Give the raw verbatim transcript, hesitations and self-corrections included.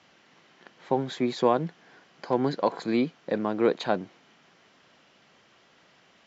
Fong Swee Suan Thomas Oxley and Margaret Chan